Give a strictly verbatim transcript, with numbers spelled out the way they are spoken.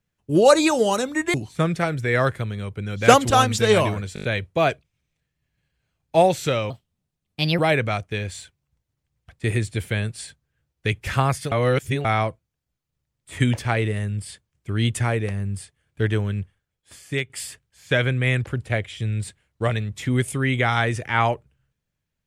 What do you want him to do? Sometimes they are coming open, though. That's Sometimes one thing they I are. do want to say. But also, and you're right about this, to his defense, they constantly feel out two tight ends, three tight ends. They're doing six, seven-man protections, running two or three guys out